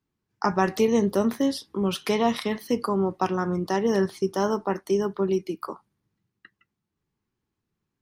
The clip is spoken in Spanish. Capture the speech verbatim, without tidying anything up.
A partir de entonces, Mosquera ejerce como parlamentario del citado partido político.